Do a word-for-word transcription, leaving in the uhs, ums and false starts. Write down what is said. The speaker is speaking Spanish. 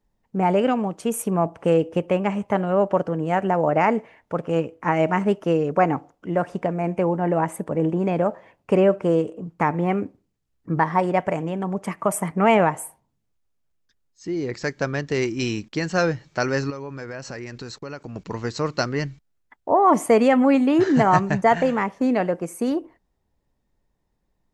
Me alegro muchísimo que, que tengas esta nueva oportunidad laboral, porque además de que, bueno, lógicamente uno lo hace por el dinero, creo que también vas a ir aprendiendo muchas cosas nuevas. Sí, exactamente. Y quién sabe, tal vez luego me veas ahí en tu escuela como profesor también. Oh, sería muy lindo, ya te imagino. Lo que sí.